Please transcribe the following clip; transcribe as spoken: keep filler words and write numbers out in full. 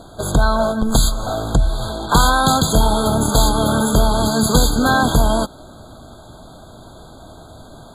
Stones. I'll dance, dance, dance with my head.